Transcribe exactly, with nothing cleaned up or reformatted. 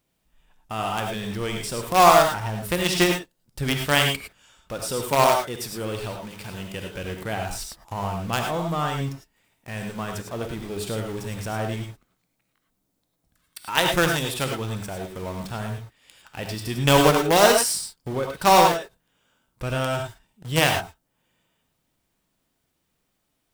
Uh, I've been enjoying it so far. I haven't finished it, to be frank, but so far it's really helped me kind of get a better grasp on my own mind and the minds of other people who struggle with anxiety. I personally have struggled with anxiety for a long time. I just didn't know what it was, or what to call it. But, uh, yeah.